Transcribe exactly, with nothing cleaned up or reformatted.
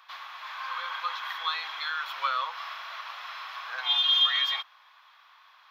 So we have a bunch of flame here as well, and we're using